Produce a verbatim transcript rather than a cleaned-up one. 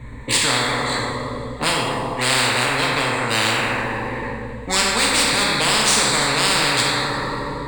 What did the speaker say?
When we become boss of our lives,